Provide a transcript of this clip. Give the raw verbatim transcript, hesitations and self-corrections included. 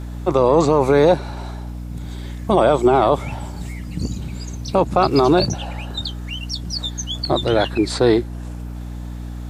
Of those over here. Well, I have now. No pattern on it. Not that I can see.